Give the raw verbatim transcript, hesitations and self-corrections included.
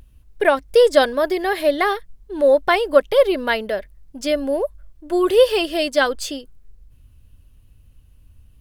ପ୍ରତି ଜନ୍ମଦିନ ହେଲା ମୋ' ପାଇଁ ଗୋଟେ ରିମାଇଣ୍ଡର୍ ଯେ ମୁଁ ବୁଢ଼ୀ ହେଇ ହେଇ ଯାଉଛି ।